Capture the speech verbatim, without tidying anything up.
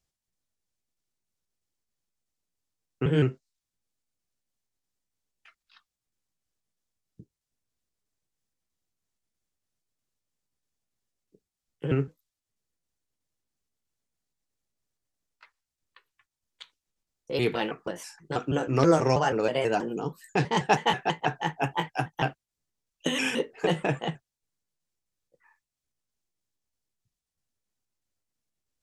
Ujú. Ujú. Sí, bueno, pues no, no, no lo roban, lo heredan, ¿no?